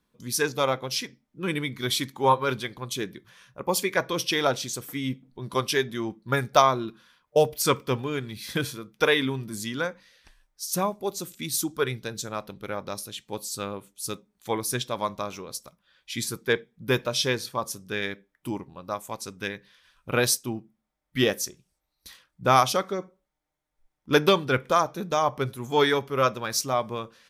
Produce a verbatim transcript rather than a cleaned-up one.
visezi doar la concediu. Nu e nimic greșit cu a merge în concediu. Dar poți fi ca toți ceilalți și să fii în concediu mental opt săptămâni, trei luni de zile, sau poți să fii super intenționat în perioada asta și poți să, să folosești avantajul ăsta și să te detașezi față de turmă, da? Față de restul pieței. Da, așa că le dăm dreptate, da, pentru voi e o perioadă mai slabă,